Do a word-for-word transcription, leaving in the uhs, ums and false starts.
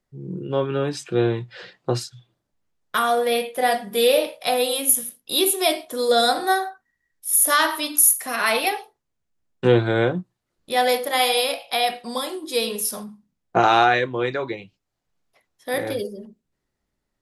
Nome não é estranho. Nossa, A letra D é Is- Svetlana Savitskaya. aham. E a letra E é Mãe Jameson. Ah, é mãe de alguém. É. Certeza.